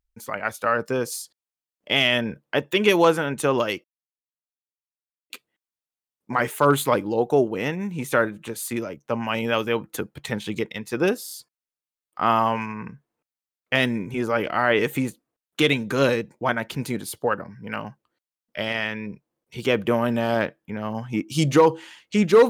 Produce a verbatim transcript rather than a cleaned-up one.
It's like I started this, and I think it wasn't until like my first like local win, he started to just see like the money that I was able to potentially get into this. Um, and he's like, all right, if he's getting good, why not continue to support him, you know? And he kept doing that, you know. He he drove he drove